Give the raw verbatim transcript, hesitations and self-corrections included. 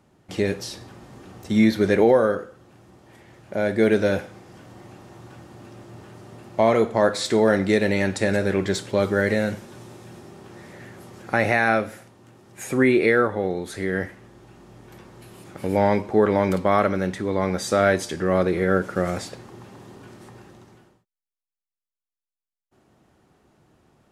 kits to use with it, or uh, go to the auto parts store and get an antenna that'll just plug right in. I have three air holes here, a long port along the bottom and then two along the sides to draw the air across.